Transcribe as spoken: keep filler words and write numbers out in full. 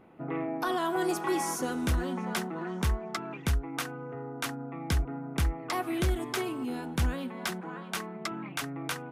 All I want is peace of mind. Every little thing you're crying.